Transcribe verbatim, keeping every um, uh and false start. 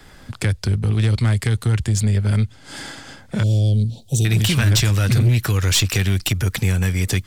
kettőből. Ugye ott Michael Curtiz néven. Azért én kíváncsian váltam, mikorra sikerült kibökni a nevét, hogy